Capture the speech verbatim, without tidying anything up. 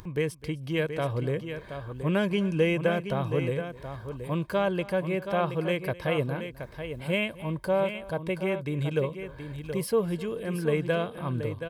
ᱵᱮᱥ ᱴᱷᱤᱠ ᱜᱮᱭᱟ ᱛᱟᱦᱚᱞᱮ ᱚᱱᱟᱜᱤᱧ ᱞᱟᱹᱭᱫᱟ ᱛᱟᱦᱚᱞᱮ ᱚᱱᱠᱟ ᱞᱮᱠᱟᱜᱮ ᱛᱟᱦᱚᱞᱮ ᱠᱟᱛᱷᱟᱭᱮᱱᱟ᱾ ᱦᱮᱸ ᱚᱱᱠᱟ ᱠᱟᱛᱮᱜᱮ ᱫᱤᱱ ᱦᱤᱞᱳᱜ ᱛᱤᱥᱚᱜ ᱦᱤᱡᱩᱜ ᱮᱢ ᱞᱟᱹᱭᱫᱟ ᱟᱢ ᱫᱚ?